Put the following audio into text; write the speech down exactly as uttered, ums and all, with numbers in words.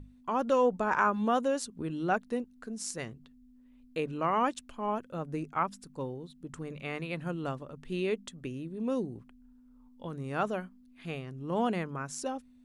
Although by our mother's reluctant consent, a large part of the obstacles between Annie and her lover appeared to be removed. On the other hand, Lorna and myself